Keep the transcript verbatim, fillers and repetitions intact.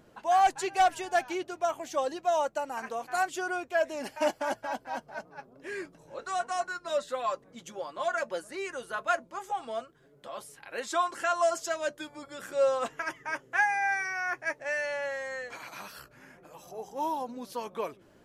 با چی گپ شده که تو به خوشحالی به آتن انداختن شروع کردین؟ خدا داده ناشاد ای جوانا را به زیر و زبر بفهمون تا سرشان خلاص شود. تو بگو خو. خو خو موسی گل